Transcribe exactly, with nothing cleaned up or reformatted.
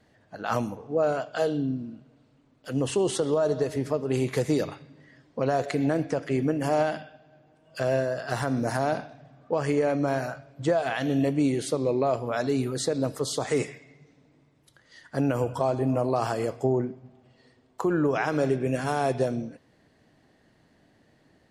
الأمر. والنصوص الواردة في فضله كثيرة، ولكن ننتقي منها أهمها، وهي ما جاء عن النبي صلى الله عليه وسلم في الصحيح أنه قال: إن الله يقول: كل عمل ابن آدم